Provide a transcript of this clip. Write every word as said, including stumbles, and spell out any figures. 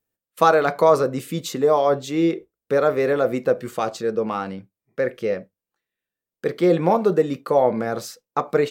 fare la cosa difficile oggi per avere la vita più facile domani. Perché? Perché il mondo dell'e-commerce, a prescindere